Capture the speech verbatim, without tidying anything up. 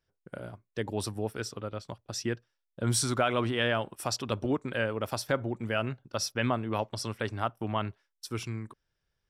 äh, der große Wurf ist oder das noch passiert. Er müsste sogar, glaube ich, eher ja fast unterboten äh, oder fast verboten werden, dass wenn man überhaupt noch so eine Flächen hat, wo man zwischen